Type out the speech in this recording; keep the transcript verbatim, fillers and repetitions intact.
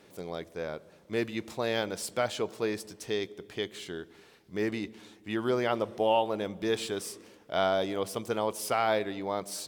something like that. Maybe you plan a special place to take the picture. Maybe if you're really on the ball and ambitious, uh, you know, something outside, or you want